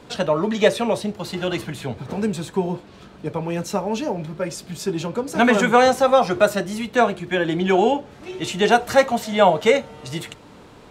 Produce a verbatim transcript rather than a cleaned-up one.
Je serais dans l'obligation de lancer une procédure d'expulsion. Attendez, monsieur Scoro, il n'y a pas moyen de s'arranger, on ne peut pas expulser les gens comme ça. Non mais je veux rien savoir, je passe à dix-huit heures récupérer les mille euros et je suis déjà très conciliant, ok? Je dis